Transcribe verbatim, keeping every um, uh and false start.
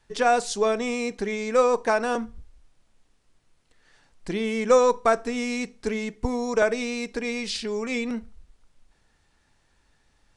Jaswani Trilokanam Trilokpati Tripurari Trishulin